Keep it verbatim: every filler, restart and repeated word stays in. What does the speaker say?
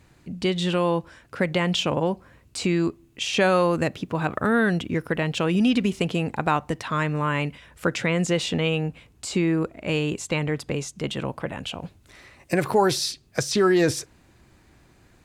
digital credential to show that people have earned your credential, you need to be thinking about the timeline for transitioning to a standards-based digital credential. And of course, a serious